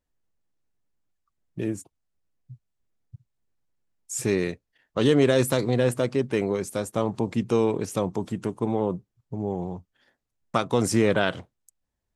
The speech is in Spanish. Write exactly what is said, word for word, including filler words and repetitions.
Es- sí. Oye, mira esta, mira esta que tengo. Esta está un poquito, está un poquito como, como para considerar.